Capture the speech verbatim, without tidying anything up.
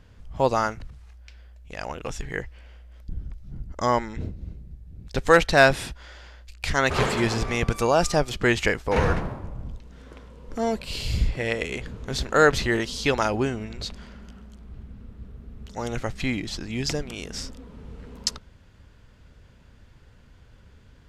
hold on. Yeah, I want to go through here. Um, the first half kind of confuses me, but the last half is pretty straightforward. Okay, there's some herbs here to heal my wounds. Only enough for a few uses. Use them, yes.